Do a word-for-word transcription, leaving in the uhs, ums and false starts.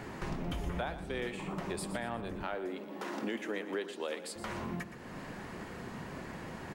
That fish is found in highly nutrient-rich lakes.